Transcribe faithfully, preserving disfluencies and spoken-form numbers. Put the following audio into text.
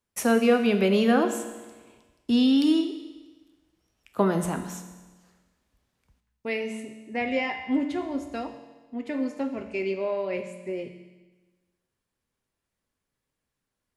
episodio, bienvenidos y comenzamos. Pues Dalia, mucho gusto, mucho gusto porque digo, este,